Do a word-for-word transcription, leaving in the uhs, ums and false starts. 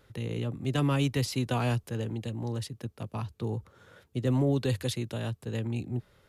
teen ja mitä mä itse siitä ajattelen, miten mulle sitten tapahtuu, miten muut ehkä siitä ajattelee.